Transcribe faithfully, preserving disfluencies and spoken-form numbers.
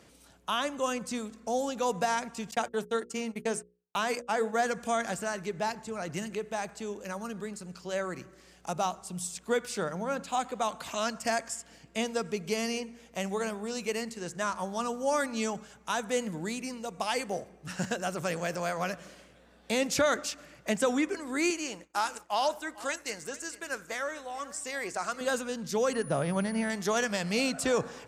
I'm going to only go back to chapter thirteen because I, I read a part, I said I'd get back to it, I didn't get back to, and I want to bring some clarity about some scripture. And we're going to talk about context in the beginning, and we're going to really get into this. Now, I want to warn you, I've been reading the Bible. That's a funny way, the way I want it. In church. And so we've been reading uh, all through Corinthians. This has been a very long series. How many of you guys have enjoyed it, though? Anyone in here enjoyed it? Man, me too.